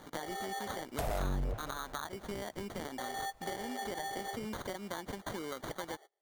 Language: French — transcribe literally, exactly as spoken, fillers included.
thirty-three percent was on our body to intended. Then get a fifteen stem bunch of tulips for the